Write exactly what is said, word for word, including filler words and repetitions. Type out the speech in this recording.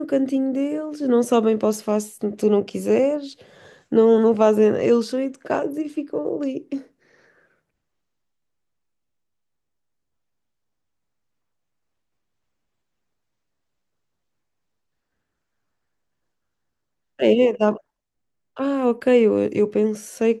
no cantinho deles, não sabem para o sofá se tu não quiseres, não, não fazem, eles são educados e ficam ali. É, dá. Ah, ok, eu, eu pensei